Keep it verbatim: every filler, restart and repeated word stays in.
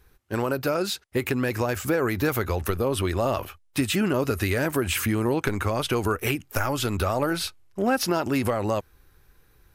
And when it does, it can make life very difficult for those we love. Did you know that the average funeral can cost over eight thousand dollars? Let's not leave our loved